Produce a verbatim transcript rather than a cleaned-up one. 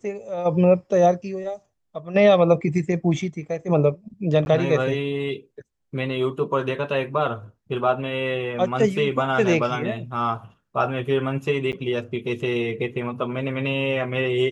से अ, मतलब तैयार की हो, या अपने, या मतलब किसी से पूछी थी, कैसे मतलब जानकारी नहीं कैसे? भाई, मैंने यूट्यूब पर देखा था एक बार, फिर बाद में अच्छा, मन से ही यूट्यूब से बनाना है देखी बनाने है। हाँ, बाद में फिर मन से ही देख लिया कि कैसे कैसे, मतलब मैंने मैंने मेरे